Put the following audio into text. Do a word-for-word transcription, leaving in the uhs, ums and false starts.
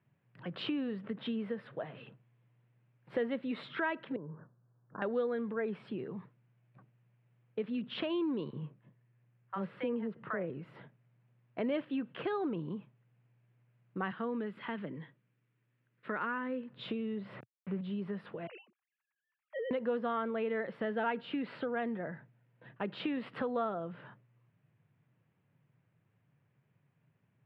I choose the Jesus way. It says, if you strike me, I will embrace you. If you chain me, I'll sing his praise. And if you kill me, my home is heaven. For I choose the Jesus way. And it goes on later, it says that I choose surrender. I choose to love.